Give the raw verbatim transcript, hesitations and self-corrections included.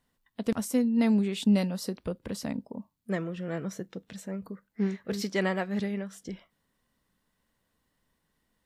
A ty asi nemůžeš nenosit podprsenku. Nemůžu nenosit podprsenku. Hmm. Určitě ne na veřejnosti.